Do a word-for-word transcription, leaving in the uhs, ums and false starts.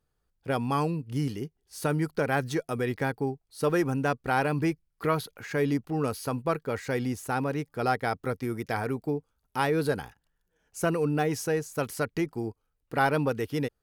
र माउङ गीले संयुक्त राज्य अमेरिकाको सबैभन्दा प्रारम्भिक क्रस शैलीपूर्ण सम्पर्क शैली सामरिक कलाका प्रतियोगिताहरूको आयोजना सन् उन्नाइस सय सतसट्ठीको प्रारम्भदेखि नै